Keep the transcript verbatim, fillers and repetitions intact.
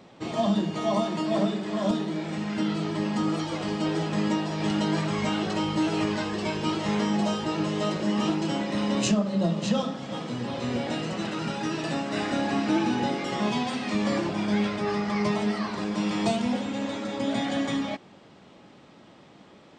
Corre, corre, corre, corre. John in a jug.